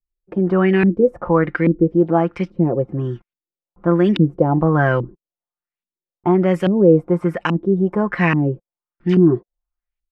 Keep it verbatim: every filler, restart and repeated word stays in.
You can join our Discord group if you'd like to chat with me. The link is down below. And as always, this is Akihiko Kai. Mwah.